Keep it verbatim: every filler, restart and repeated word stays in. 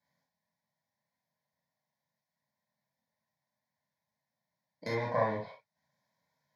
ايه طيب؟